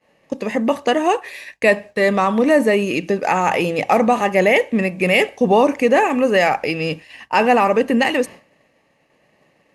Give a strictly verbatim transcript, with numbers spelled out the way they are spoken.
كنت بحب اختارها. كانت معمولة زي بتبقى يعني اربع عجلات من الجناب كبار كده، عاملة زي يعني عجل عربية النقل بس.